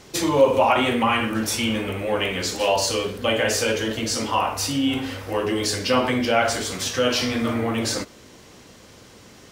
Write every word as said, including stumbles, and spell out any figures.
To a body and mind routine in the morning as well. So like I said, drinking some hot tea or doing some jumping jacks or some stretching in the morning, some